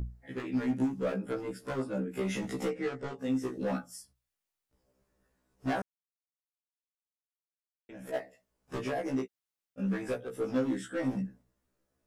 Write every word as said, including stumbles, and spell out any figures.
Activate and reboot button from the expose notification to take care of both things at once. Now, in effect, the drag and button brings up the familiar screen